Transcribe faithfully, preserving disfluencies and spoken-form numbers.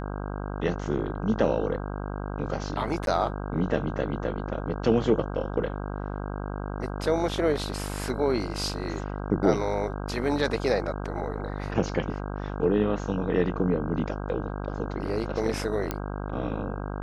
やつ見たわ俺昔。あ、見た見た見た見た見た。めっちゃ面白かったわこれ。めっちゃ面白いしすごいし、あの自分じゃできないなって思うよね。確かに俺はそのやり込みは無理だって思ったその時。やり込みすごい。